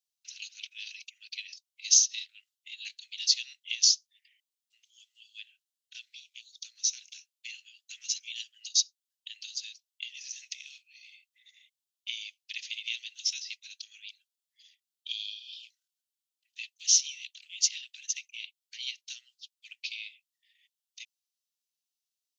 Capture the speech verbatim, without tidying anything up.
alrededor de McLaren es en, en la combinación es muy muy buena. A mí me gusta más alta, pero me gusta más el vino de Mendoza. Entonces, en ese sentido, eh, eh, preferiría Mendoza así para tomar vino. Y después sí, de provincia me parece que ahí estamos, porque